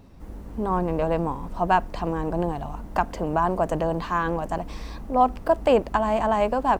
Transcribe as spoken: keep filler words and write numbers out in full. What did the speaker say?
นอนอย่างเดียวเลยหมอเพราะแบบทำงานก็เหนื่อยแล้วอะกลับถึงบ้านกว่าจะเดินทางกว่าจะอะไรรถก็ติดอะไรอะไรก็แบบ